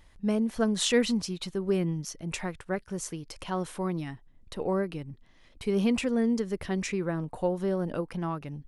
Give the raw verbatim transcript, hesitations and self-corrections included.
Men flung certainty to the winds and trekked recklessly to California, to Oregon, to the hinterland of the country round Colville and Okanagan,